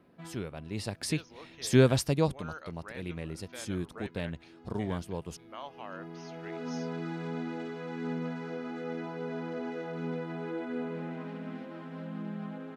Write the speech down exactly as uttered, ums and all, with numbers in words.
Syövän lisäksi syövästä johtumattomat elimelliset syyt, kuten ruoansulatus,